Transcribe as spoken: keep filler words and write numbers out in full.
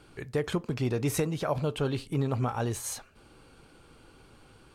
der Clubmitglieder. Die sende ich auch natürlich Ihnen nochmal alles